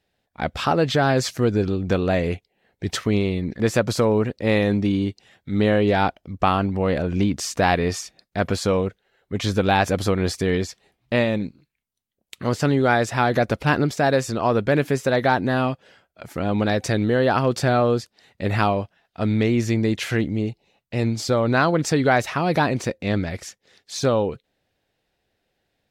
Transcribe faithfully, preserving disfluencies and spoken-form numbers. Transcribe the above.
I apologize for the delay between this episode and the Marriott Bonvoy Elite Status episode, which is the last episode in the series. And I was telling you guys how I got the platinum status and all the benefits that I got now from when I attend Marriott hotels and how amazing they treat me. And so now I'm going to tell you guys how I got into Amex. So